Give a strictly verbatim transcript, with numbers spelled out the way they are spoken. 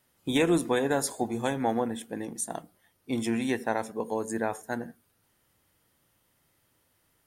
یه روز باید از خوبی‌های مامانش بنویسم، اینجوری یه طرفه به قاضی رفتنه!